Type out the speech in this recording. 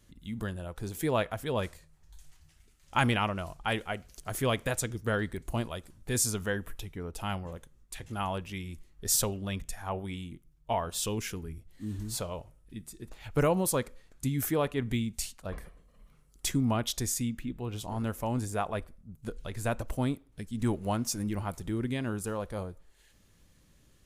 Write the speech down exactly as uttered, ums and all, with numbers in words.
you bring that up, because I feel like I feel like I mean I don't know I, I I feel like that's a very good point. Like this is a very particular time where like technology is so linked to how we are socially. Mm-hmm. So it's it, but almost like, do you feel like it'd be t- like too much to see people just on their phones? Is that like the, like is that the point? Like you do it once and then you don't have to do it again, or is there like a